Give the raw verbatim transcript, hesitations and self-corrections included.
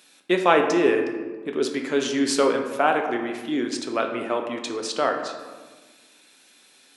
If I did, it was because you so emphatically refused to let me help you to a start.